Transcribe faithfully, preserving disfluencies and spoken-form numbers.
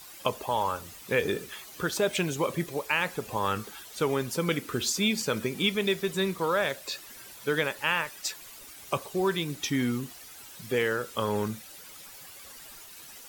upon. Perception is what people act upon. So when somebody perceives something, even if it's incorrect, they're going to act according to their own